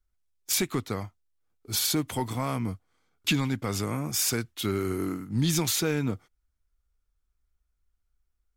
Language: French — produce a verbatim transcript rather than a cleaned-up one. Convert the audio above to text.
ces quotas, ce programme qui n'en est pas un, cette euh, mise en scène